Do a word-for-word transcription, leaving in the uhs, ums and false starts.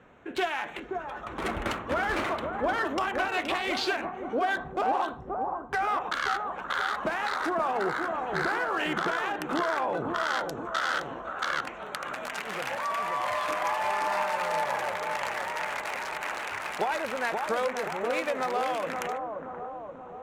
Jack! Where's, where's my medication? Where? Oh, oh, bad throw! Very bad throw! Why doesn't that throw just leave him alone?